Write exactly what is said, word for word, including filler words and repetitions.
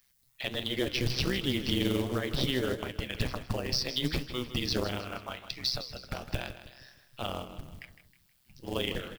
And then you got your three D view right here. It might be in a different place. And you can move these around, and I might do something about that um, later.